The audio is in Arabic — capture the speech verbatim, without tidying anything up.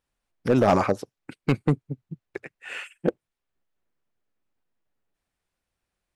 الا على حسب.